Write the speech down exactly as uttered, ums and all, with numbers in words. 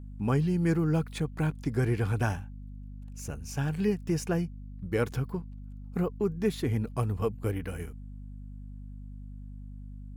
मैले मेरो लक्ष्य प्राप्ति गरिरहँदा संसारले त्यसलाई व्यर्थको र उद्देश्यहीन अनुभव गरिरह्यो।